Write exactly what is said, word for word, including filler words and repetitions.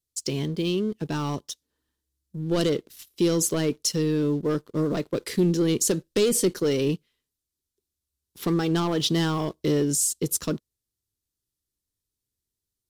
understanding about what it feels like to work, or like what Kundalini. So basically, from my knowledge now, is it's called